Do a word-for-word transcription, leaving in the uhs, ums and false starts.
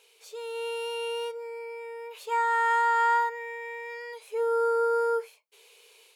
新山